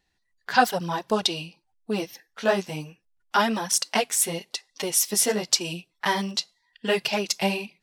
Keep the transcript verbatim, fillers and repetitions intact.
cover my body with clothing. I must exit this facility and locate a